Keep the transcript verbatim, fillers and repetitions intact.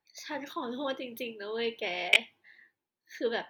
ฉันขอโทษจริง ๆ นะเว้ยแก คือแบบ